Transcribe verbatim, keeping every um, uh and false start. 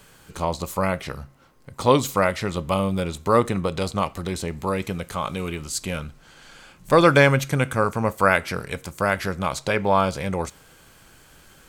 that caused the fracture. A closed fracture is a bone that is broken but does not produce a break in the continuity of the skin. Further damage can occur from a fracture if the fracture is not stabilized and or